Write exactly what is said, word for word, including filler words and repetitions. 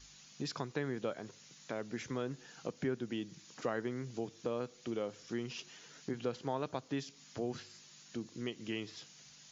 This content with the establishment appeared to be driving voters to the fringe, with the smaller parties poised to make gains.